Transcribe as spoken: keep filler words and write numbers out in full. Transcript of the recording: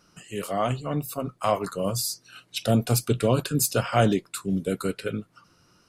Heraion von Argos stand das bedeutendste Heiligtum der Göttin